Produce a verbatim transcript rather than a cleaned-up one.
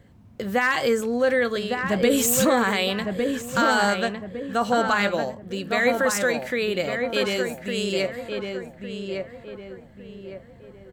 That is literally that the baseline, the baseline of the, the whole Bible. The, the very first Bible. story created. It is the, it is the, it is the,